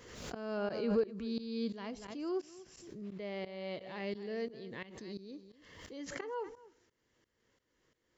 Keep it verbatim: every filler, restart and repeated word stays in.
Uh, it would be life skills that I learned in I T E. It's kind of